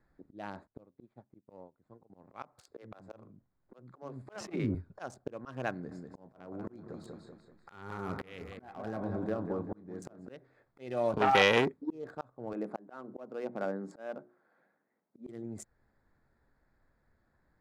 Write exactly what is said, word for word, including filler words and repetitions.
las tortillas tipo que son como wraps, eh, para hacer como si fueran sí. tortillas, pero más grandes, como para burritos. Ah, ok. Hablamos de un tema porque es muy interesante. Pero okay. viejas, como que le faltaban cuatro días para vencer. Y en el